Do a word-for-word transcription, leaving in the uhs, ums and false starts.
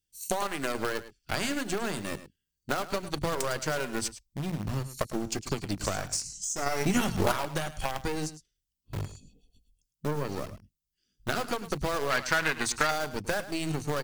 fawning over it. I am enjoying it. Now comes the part where I try to just, you motherfucker with your clickety clacks. Sorry. You know how loud that pop is? Where was I? Now comes the part where I try to describe what that means before I